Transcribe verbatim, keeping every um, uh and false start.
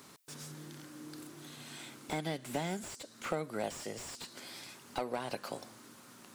An advanced progressist, a radical.